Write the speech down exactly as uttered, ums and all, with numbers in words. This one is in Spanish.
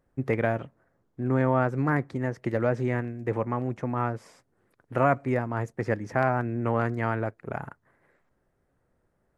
integrar nuevas máquinas que ya lo hacían de forma mucho más rápida, más especializada, no dañaban la, la,